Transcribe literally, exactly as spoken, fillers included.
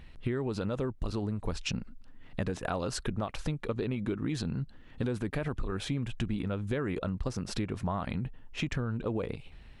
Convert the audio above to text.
Here was another puzzling question, and as Alice could not think of any good reason, and as the caterpillar seemed to be in a very unpleasant state of mind, she turned away.